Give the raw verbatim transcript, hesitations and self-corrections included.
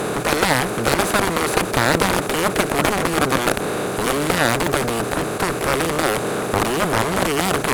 இப்பெல்லாம் தினசரி நியூஸ் காதல கேட்க கூட முடியறதில்லை. எல்லாம் அடிதடி குத்து கொலைன்னு ஒரே வன்முறையா இருக்கு.